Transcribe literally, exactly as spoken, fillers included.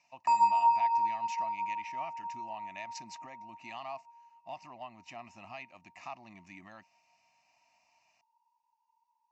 Welcome uh, back to the Armstrong and Getty Show. After too long an absence, Greg Lukianoff, author along with Jonathan Haidt of The Coddling of the American...